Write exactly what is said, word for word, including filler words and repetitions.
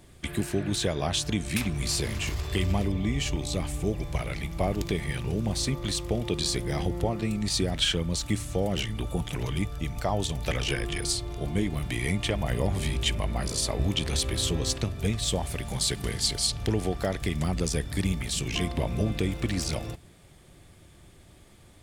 e que o fogo se alastre e vire um incêndio. Queimar o lixo, usar fogo para limpar o terreno ou uma simples ponta de cigarro podem iniciar chamas que fogem do controle e causam tragédias. O meio ambiente é a maior vítima, mas a saúde das pessoas também sofre consequências. Provocar queimadas é crime, sujeito a multa e prisão.